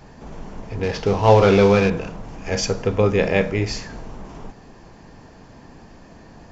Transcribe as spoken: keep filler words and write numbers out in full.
and as to how relevant and acceptable their app is.